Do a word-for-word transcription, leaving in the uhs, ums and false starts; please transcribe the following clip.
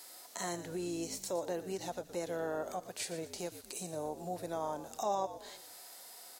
and we thought that we'd have a better opportunity of, you know, moving on up